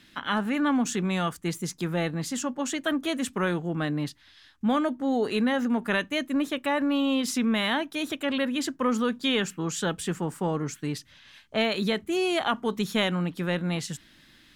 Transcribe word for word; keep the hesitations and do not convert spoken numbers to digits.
αδύναμο σημείο αυτής της κυβέρνησης, όπως ήταν και της προηγούμενης. Μόνο που η Νέα Δημοκρατία την είχε κάνει σημαία και είχε καλλιεργήσει προσδοκίες στους ψηφοφόρους της. Ε, γιατί αποτυχαίνουν οι κυβερνήσεις?